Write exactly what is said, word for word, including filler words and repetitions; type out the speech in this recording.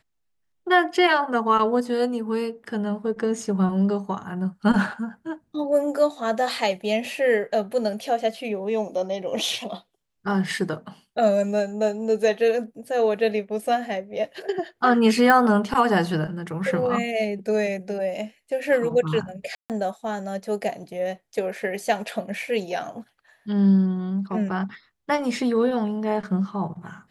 那这样的话，我觉得你会可能会更喜欢温哥华呢。啊，温哥华的海边是呃不能跳下去游泳的那种，是吗？啊，是的。嗯，那那那在这，在我这里不算海边。啊，你是要能跳下去的那种是吗？对对对，就是如果只好吧。能看的话呢，就感觉就是像城市一样了。嗯，好嗯。吧，那你是游泳应该很好吧？